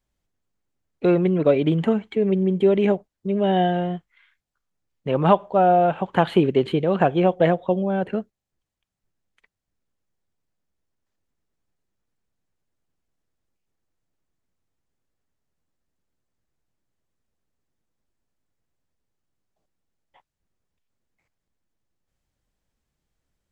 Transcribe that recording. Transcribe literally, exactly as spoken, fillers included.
Ừ, mình mới có ý định thôi chứ mình mình chưa đi học, nhưng mà nếu mà học ờ, học thạc sĩ và tiến sĩ đâu có khác gì học đại học không uh, thưa.